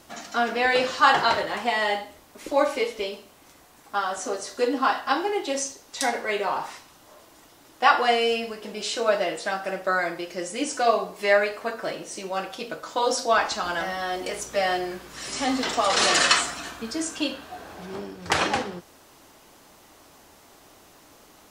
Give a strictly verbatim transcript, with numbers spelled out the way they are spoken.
on a very hot oven. I had four fifty, uh, so it's good and hot. I'm going to just turn it right off. That way we can be sure that it's not going to burn, because these go very quickly, so you want to keep a close watch on them. And it's been ten to twelve minutes. You just keep...